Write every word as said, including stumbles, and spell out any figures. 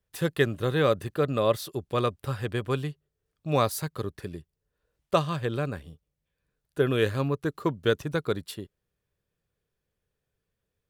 ସ୍ୱାସ୍ଥ୍ୟ କେନ୍ଦ୍ରରେ ଅଧିକ ନର୍ସ ଉପଲବ୍ଧ ହେବେ ବୋଲି ମୁଁ ଆଶା କରୁଥିଲି, ତାହା ହେଲା ନାହିଁ, ତେଣୁ ଏହା ମୋତେ ଖୁବ୍ ବ୍ୟଥିତ କରିଛି।